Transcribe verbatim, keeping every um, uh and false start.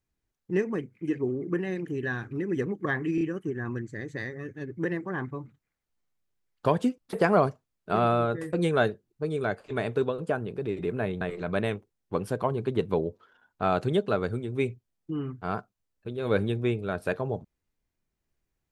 Nếu mà dịch vụ bên em thì là nếu mà dẫn một đoàn đi đó thì là mình sẽ sẽ bên em có làm không? Có chứ, chắc chắn rồi. Ờ, Ok. tất nhiên là tất nhiên là khi mà em tư vấn cho anh những cái địa điểm này này là bên em vẫn sẽ có những cái dịch vụ. Ờ, thứ nhất là về hướng dẫn viên. Ừ. Đó. Thứ nhất là về hướng dẫn viên là sẽ có một